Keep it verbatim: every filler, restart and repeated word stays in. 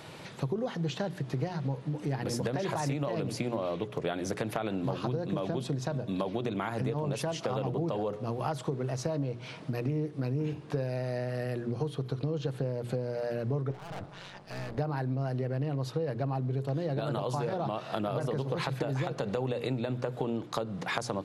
فكل واحد بيشتغل في اتجاه يعني بس مختلف عن الثاني. بس ده مش حاسينه او لامسينه يا دكتور يعني اذا كان فعلا موجود موجود موجود المعاهد ديت والناس بتشتغل وبتطور. ما هو اذكر بالاسامي مدينه البحوث والتكنولوجيا في في برج العرب، الجامعه اليابانيه المصريه، الجامعه البريطانيه، جامعه القاهره. انا قصدي انا قصدي دكتور حتى حتى الدوله ان لم تكن قد حسمت